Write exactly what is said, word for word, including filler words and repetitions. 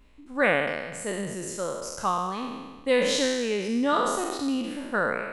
Red, said Missus Phillips calmly. There surely is no such need for hurry.